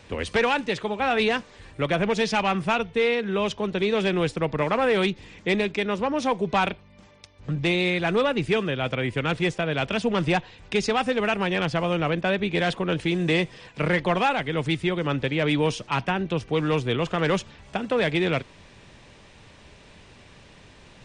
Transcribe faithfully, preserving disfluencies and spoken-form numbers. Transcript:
Pero antes, como cada día, lo que hacemos es avanzarte los contenidos de nuestro programa de hoy, en el que nos vamos a ocupar de la nueva edición de la tradicional fiesta de la transhumancia, que se va a celebrar mañana sábado en la Venta de Piqueras, con el fin de recordar aquel oficio que mantenía vivos a tantos pueblos de los Cameros, tanto de aquí de la